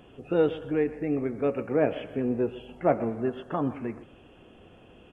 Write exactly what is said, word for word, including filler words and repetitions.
The first great thing we've got to grasp in this struggle, this conflict,